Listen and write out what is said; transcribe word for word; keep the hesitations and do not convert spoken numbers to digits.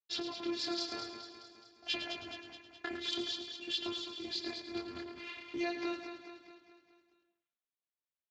Iată